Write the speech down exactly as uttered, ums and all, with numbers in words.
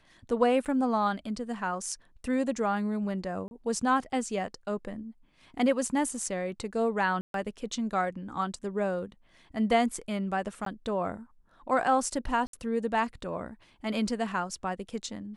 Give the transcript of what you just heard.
The way from the lawn into the house, through the drawing-room window, was not as yet open, and it was necessary to go round by the kitchen garden on to the road, and thence in by the front door, or else to pass through the back door, and into the house by the kitchen.